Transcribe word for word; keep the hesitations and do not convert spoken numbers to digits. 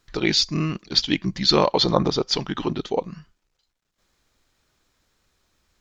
Dresden ist wegen dieser Auseinandersetzung gegründet worden.